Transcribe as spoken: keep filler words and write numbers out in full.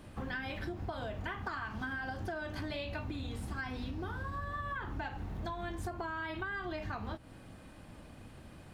คุณไอซ์คือเปิดหน้าต่างมาแล้วเจอทะเลกระบี่ใสมากแบบนอนสบายมากเลยค่ะเมื่อ